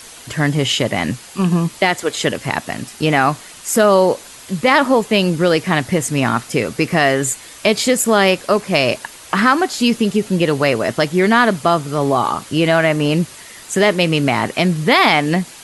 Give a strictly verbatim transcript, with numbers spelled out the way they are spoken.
turned his shit in. Mm-hmm. That's what should have happened, you know? So that whole thing really kind of pissed me off too, because it's just like, okay, how much do you think you can get away with? Like, you're not above the law, you know what I mean? So that made me mad. And then